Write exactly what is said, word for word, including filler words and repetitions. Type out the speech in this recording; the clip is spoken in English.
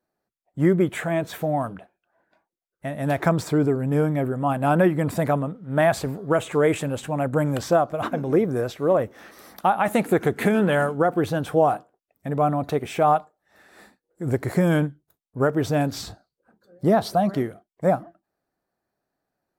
You be transformed. And, and that comes through the renewing of your mind. Now, I know you're going to think I'm a massive restorationist when I bring this up, but I believe this, really. I, I think the cocoon there represents what? Anybody want to take a shot? The cocoon represents, yes, thank you. Yeah.